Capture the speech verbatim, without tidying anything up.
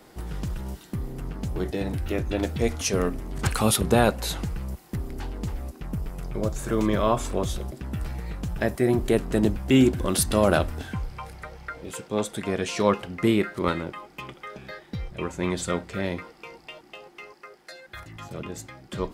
We didn't get any picture because of that. What threw me off was I didn't get any beep on startup. You're supposed to get a short beep when it, everything is okay. So this took